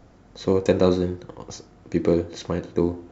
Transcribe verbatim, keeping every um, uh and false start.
so ten thousand people smile too